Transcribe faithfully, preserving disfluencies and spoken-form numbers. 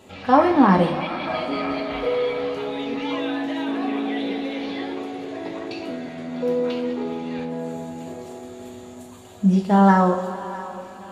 Kawin lari. Jikalau